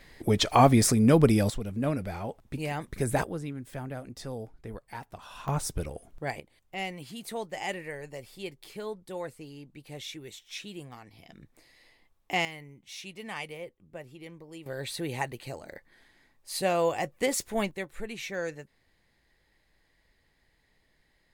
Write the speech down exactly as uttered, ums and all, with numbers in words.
which obviously nobody else would have known about. Because, yeah. Because that wasn't even found out until they were at the hospital. Right. And he told the editor that he had killed Dorothy because she was cheating on him. And she denied it, but he didn't believe her, so he had to kill her. So at this point, they're pretty sure that